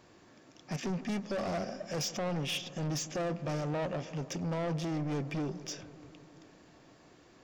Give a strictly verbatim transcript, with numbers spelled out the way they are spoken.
I think people are astonished and disturbed by a lot of the technology we have built.